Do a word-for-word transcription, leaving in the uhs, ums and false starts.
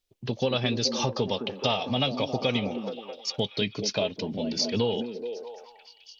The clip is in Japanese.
どこら辺ですか？白馬とか、まあなんか他にもスポットいくつかあると思うんですけど、